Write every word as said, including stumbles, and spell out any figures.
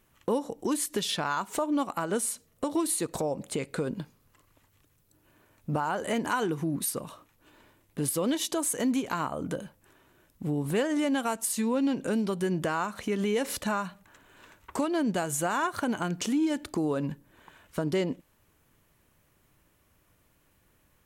auch aus den Schafen noch alles rausgekramt können. Weil in alle Häuser, besonders in die Alten, wo viele Generationen unter den Dach gelebt haben, können da Sachen an die Lied gehen, von denen